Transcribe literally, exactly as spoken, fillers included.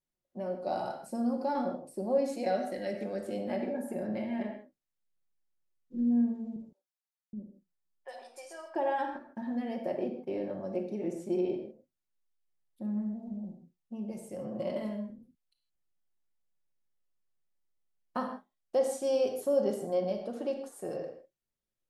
なんか、その間、すごい幸せな気持ちになりますよね。うん。日常から離れたりっていうのもできるし、うん、いいですよね。あ、私、そうですね、ネットフリックス